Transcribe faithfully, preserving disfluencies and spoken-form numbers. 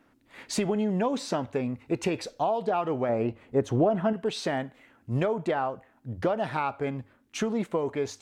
See, when you know something, it takes all doubt away. It's one hundred percent, no doubt, gonna happen, truly focused,